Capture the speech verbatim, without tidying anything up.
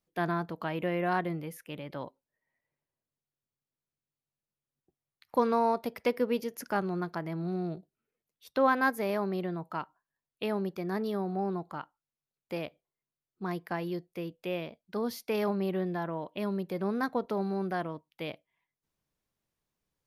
たなとか色々あるんですけれど。このテクテク美術館の中でも、人はなぜ絵を見るのか、絵を見て何を思うのかって毎回言っていて、どうして絵を見るんだろう、絵を見てどんなことを思うんだろうって